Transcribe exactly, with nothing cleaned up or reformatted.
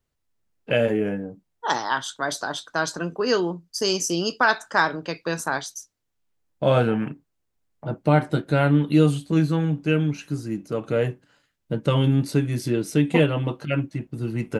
É, é, é. Ah, acho que vais, acho que estás tranquilo. Sim, sim. E prato de carne, o que é que pensaste? Olha, a parte da carne, eles utilizam um termo esquisito, ok? Então eu não sei dizer. Sei que era uma carne tipo de vitela.